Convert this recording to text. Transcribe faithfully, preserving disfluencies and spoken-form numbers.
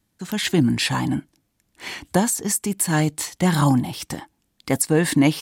zu verschwimmen scheinen. Das ist die Zeit der Rauhnächte, der zwölf Nächte